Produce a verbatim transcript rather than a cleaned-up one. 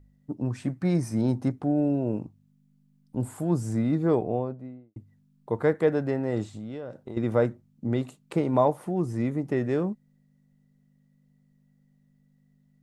um chipzinho, tipo um, um fusível, onde qualquer queda de energia, ele vai meio que queimar o fusível, entendeu?